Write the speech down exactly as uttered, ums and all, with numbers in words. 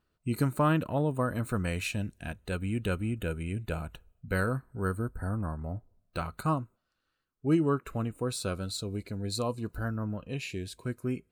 You can find all of our information at w w w dot bear river paranormal dot com. We work twenty-four seven so we can resolve your paranormal issues quickly